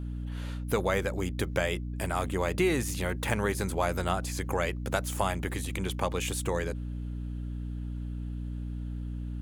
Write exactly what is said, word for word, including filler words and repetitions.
the way that we debate and argue ideas, you know, ten reasons why the Nazis are great, but that's fine because you can just publish a story that